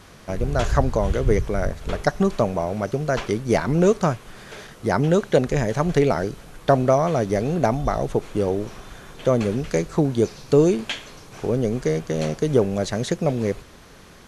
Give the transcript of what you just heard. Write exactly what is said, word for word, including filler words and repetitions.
À, chúng ta không còn cái việc là là cắt nước toàn bộ, mà chúng ta chỉ giảm nước thôi, giảm nước trên cái hệ thống thủy lợi, trong đó là vẫn đảm bảo phục vụ cho những cái khu vực tưới của những cái cái cái vùng mà sản xuất nông nghiệp.